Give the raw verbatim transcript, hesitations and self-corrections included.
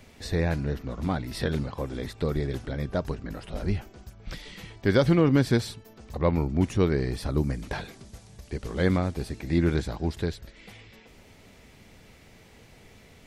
sea no es normal, y ser el mejor de la historia y del planeta, pues menos todavía. Desde hace unos meses hablamos mucho de salud mental, de problemas, desequilibrios, desajustes.